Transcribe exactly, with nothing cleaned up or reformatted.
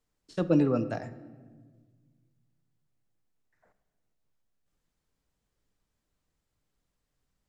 से पनीर बनता है?